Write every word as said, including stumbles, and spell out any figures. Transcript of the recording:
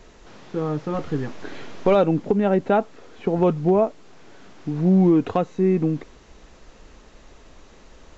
ça, ça va très bien. Voilà, donc première étape, sur votre bois, vous euh, tracez donc